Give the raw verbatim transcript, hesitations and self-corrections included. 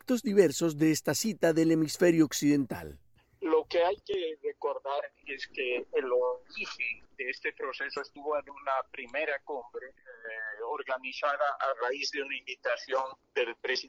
aspectos diversos de esta cita del hemisferio occidental. Lo que hay que recordar es que el origen de este proceso estuvo en una primera cumbre eh, organizada a raíz de una invitación del presidente